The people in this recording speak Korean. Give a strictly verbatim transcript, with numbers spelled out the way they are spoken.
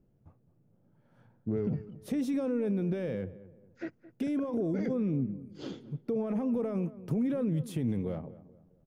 왜요? 세 시간을 했는데 게임하고 오 분 동안 한 거랑 동일한 위치에 있는 거야.